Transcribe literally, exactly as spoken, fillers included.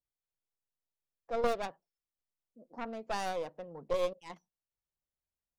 ก็เลยแบบทำในใจอะอยากเป็นหมูเด้งไง